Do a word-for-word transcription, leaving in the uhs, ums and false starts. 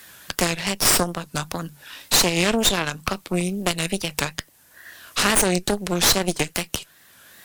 terhet szombatnapon, se Jeruzsálem kapuin be ne vigyetek, házaitokból se vigyetek ki.